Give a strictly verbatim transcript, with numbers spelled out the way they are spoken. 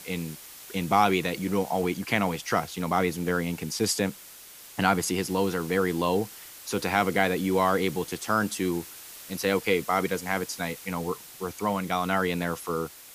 in in Bobby that you don't always you can't always trust. You know, Bobby's been very inconsistent, and obviously his lows are very low. So to have a guy that you are able to turn to and say, okay, Bobby doesn't have it tonight, you know, we're we're throwing Gallinari in there for